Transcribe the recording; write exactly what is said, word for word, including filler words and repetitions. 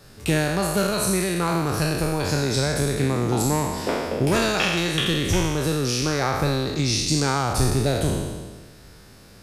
كمصدر رسمي للمعلومة خلينا نفهموا آخر الإجراءات، ولكن مالوروزمون ولا واحد يهز التليفون ومازالوا الجماعة في الاجتماعات في انتظار